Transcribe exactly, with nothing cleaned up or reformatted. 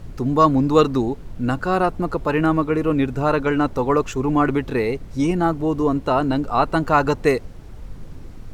ತುಂಬಾ ಮುಂದ್ವರ್ದು ನಕಾರಾತ್ಮಕ ಪರಿಣಾಮಗಳಿರೋ ನಿರ್ಧಾರಗಳ್ನ ತಗೊಳಕ್ ಶುರು ಮಾಡ್ಬಿಟ್ರೆ ಏನಾಗ್ಬೋದು ಅಂತ ನಂಗ್ ಆತಂಕ ಆಗತ್ತೆ.